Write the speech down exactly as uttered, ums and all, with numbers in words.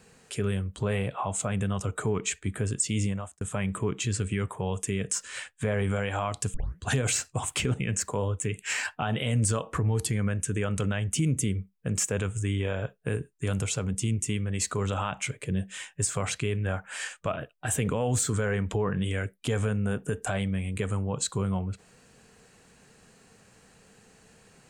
Killian play, I'll find another coach, because it's easy enough to find coaches of your quality. It's very, very hard to find players of Killian's quality, and ends up promoting him into the under nineteen team instead of the uh, the, the under seventeen team, and he scores a hat-trick in his first game there. But I think also very important here, given the, the timing and given what's going on with